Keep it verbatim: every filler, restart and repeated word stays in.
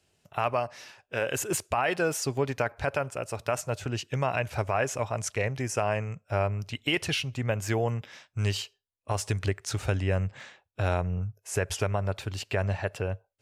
Aber äh, es ist beides, sowohl die Dark Patterns als auch das, natürlich immer ein Verweis auch ans Game Design, ähm, die ethischen Dimensionen nicht aus dem Blick zu verlieren, ähm, selbst wenn man natürlich gerne hätte,